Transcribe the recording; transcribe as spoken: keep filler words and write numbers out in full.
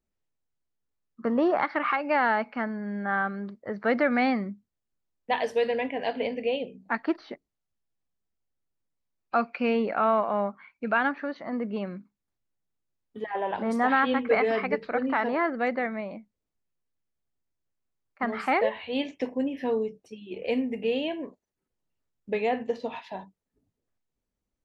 ليه اخر حاجة كان آم، سبايدر مان؟ لا، سبايدر مان كان قبل اند جيم. اكيد ش... اوكي، اه اه يبقى انا مشوش اند جيم. لا لا لا، لان انا مستحيل فاكرة اخر حاجة بجد اتفرجت تكوني ف... عليها سبايدر مان. كان حلو. مستحيل تكوني فوتي اند جيم، بجد تحفة.